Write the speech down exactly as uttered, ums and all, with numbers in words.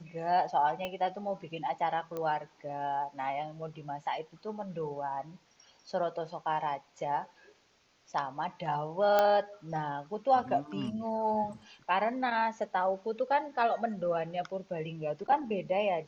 Enggak, soalnya kita tuh mau bikin acara keluarga. Nah, yang mau dimasak itu tuh mendoan, Seroto Sokaraja, sama dawet. Nah, aku tuh agak Hmm. bingung karena setauku tuh kan kalau mendoannya Purbalingga tuh kan beda ya